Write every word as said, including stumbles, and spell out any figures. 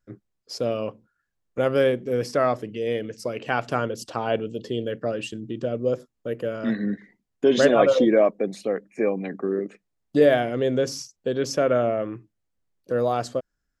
So whenever they, they start off the game, it's like halftime it's tied with the team they probably shouldn't be tied with. Like uh, mm-hmm. They're just right gonna like heat up and start feeling their groove. Yeah, I mean this they just had um their last play